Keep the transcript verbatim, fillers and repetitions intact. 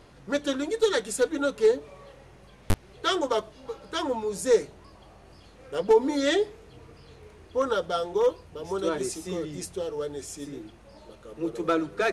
Mais tu as dit que dans le musée, na bomiye pona bango ba mona l'histoire wana esili mutu baluka